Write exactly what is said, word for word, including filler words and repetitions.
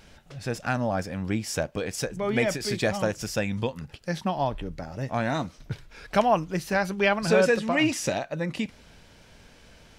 It says analyze it and reset, but it says, well, makes yeah, it suggest that it's the same button. Let's not argue about it. I am. Come on, this hasn't. We haven't. So heard it says reset and then keep.